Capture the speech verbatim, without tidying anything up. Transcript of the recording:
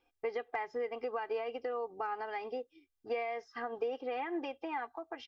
फिर जब पैसे देने की बारी आएगी तो बहाना बनाएंगे, यस हम देख रहे हैं, हम देते हैं आपको, पर